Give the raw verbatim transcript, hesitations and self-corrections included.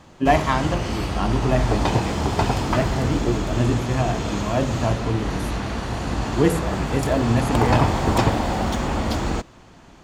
اللائحه عندك بيبقى عندكم لائحه اللائحه دي بيبقى نازل فيها المواد بتاعت كل قسم، واسال اسال الناس اللي هي